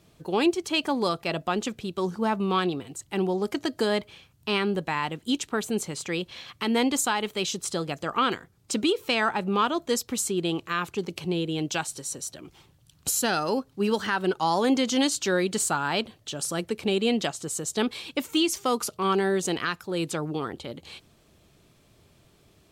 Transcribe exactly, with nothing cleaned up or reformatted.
We're going to take a look at a bunch of people who have monuments, and we'll look at the good and the bad of each person's history, and then decide if they should still get their honor. To be fair, I've modeled this proceeding after the Canadian justice system. So, we will have an all-Indigenous jury decide, just like the Canadian justice system, if these folks' honors and accolades are warranted.